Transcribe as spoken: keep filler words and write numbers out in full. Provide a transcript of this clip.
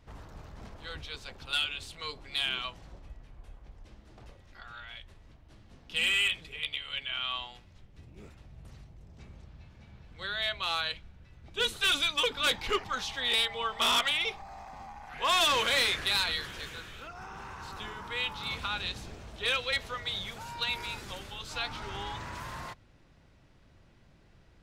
You're just a cloud of smoke now. Alright. Continuing now. Where am I? This doesn't look like Cooper Street anymore, Mommy! Whoa, hey, get out of here, Ticker. Stupid jihadist. Get away from me, you flaming homosexual.